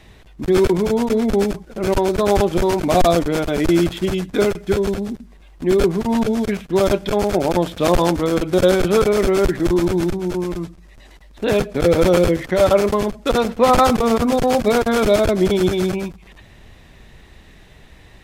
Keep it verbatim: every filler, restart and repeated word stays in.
Nous rendons hommage ici de tout. Nous vous souhaitons ensemble des heureux jours. Cette charmante femme, mon bel ami,